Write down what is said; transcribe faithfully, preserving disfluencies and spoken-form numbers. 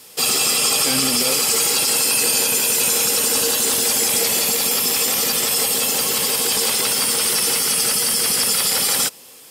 And you'll notice